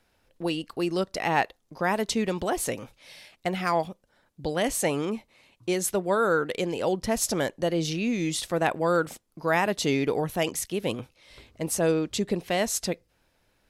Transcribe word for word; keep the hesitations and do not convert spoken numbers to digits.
week, we looked at gratitude and blessing, and how blessing is the word in the Old Testament that is used for that word gratitude or thanksgiving. And so to confess, to